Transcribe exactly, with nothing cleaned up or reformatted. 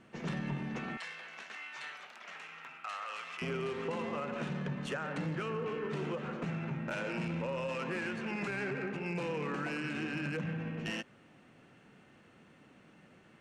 I'll kill for Django and for his memory.